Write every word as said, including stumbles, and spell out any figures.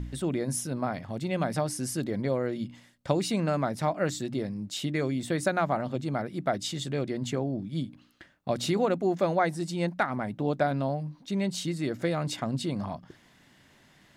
指数连四卖，今天买超 十四点六二亿，投信呢买超 二十点七六亿，所以三大法人合计买了 一百七十六点九五亿。哦，期货的部分外资今天大买多单哦，今天期指也非常强劲哈、哦。